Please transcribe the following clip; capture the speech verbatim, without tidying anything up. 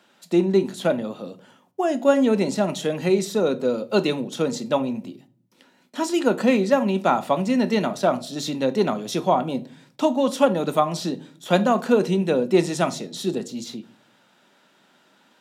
Steam-Link 串流盒，外观有点像全黑色的 二点五寸行动硬碟。它是一个可以让你把房间的电脑上执行的电脑游戏画面，透过串流的方式传到客厅的电视上显示的机器。